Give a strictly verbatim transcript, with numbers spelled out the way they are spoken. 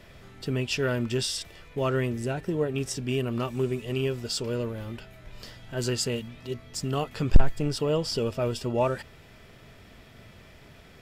to make sure I'm just watering exactly where it needs to be and I'm not moving any of the soil around. As I say, it, it's not compacting soil, so if I was to water